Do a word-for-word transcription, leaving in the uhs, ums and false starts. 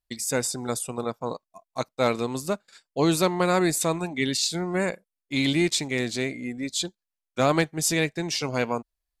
bilgisayar simülasyonlarına falan aktardığımızda. O yüzden ben abi insanlığın gelişimi ve iyiliği için, geleceği iyiliği için devam etmesi gerektiğini düşünüyorum hayvan